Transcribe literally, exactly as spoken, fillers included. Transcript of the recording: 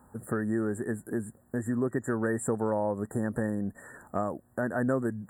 for you is, is, is as you look at your race overall, the campaign, uh, I, I know that